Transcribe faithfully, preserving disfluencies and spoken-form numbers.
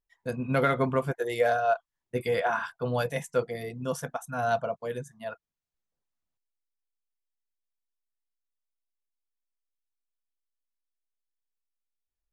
No creo que un profe te diga de que, ah, como detesto que no sepas nada para poder enseñar.